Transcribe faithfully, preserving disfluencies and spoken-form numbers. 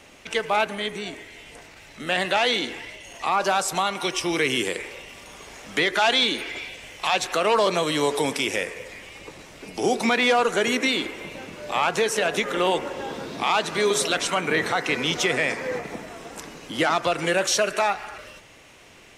के बाद में भी महंगाई आज आसमान को छू रही है, बेकारी आज करोड़ों नवयुवकों की है, भूखमरी और गरीबी आधे से अधिक लोग आज भी उस लक्ष्मण रेखा के नीचे हैं। यहाँ पर निरक्षरता